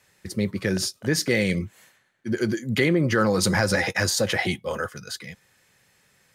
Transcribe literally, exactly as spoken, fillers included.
It's me because this game, the, the gaming journalism has a has such a hate boner for this game.